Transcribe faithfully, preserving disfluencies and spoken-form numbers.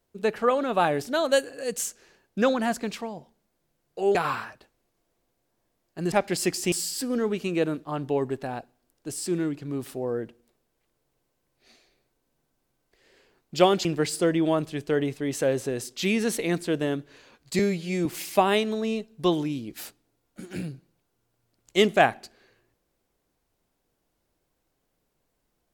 the coronavirus. No, that it's no one has control. Oh, God. And the chapter sixteen, the sooner we can get on, on board with that, the sooner we can move forward. John verse thirty-one through thirty-three says this, Jesus answered them, do you finally believe? In fact,